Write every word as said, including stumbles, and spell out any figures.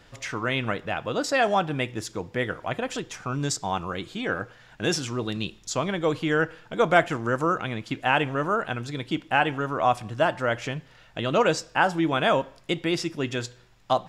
terrain right that. But let's say I wanted to make this go bigger. Well, I could actually turn this on right here, and this is really neat. So I'm going to go here. I go back to river. I'm going to keep adding river, and I'm just going to keep adding river off into that direction. And you'll notice as we went out, it basically just up